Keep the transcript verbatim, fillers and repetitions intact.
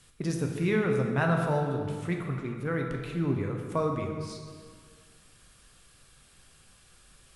It is the fear of the manifold and frequently very peculiar phobias.